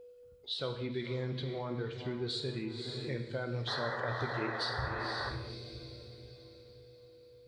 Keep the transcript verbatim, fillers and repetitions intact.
So he began to wander through the cities and found himself at the gates.